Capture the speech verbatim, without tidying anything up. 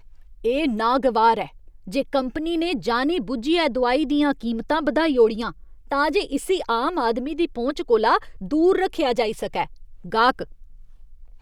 एह् नागवार ऐ जे कंपनी ने जानी बुज्झियै दोआई दियां कीमतां बधाई ओड़ियां तां जे इस्सी आम आदमी दी पहुंच कोला दूर रक्खेआ जाई सकै। गाह्क